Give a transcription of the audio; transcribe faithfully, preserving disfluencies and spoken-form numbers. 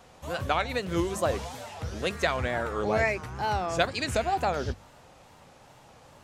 Not even moves like Link down air or like, like oh. Sephiroth, even Sephiroth down air.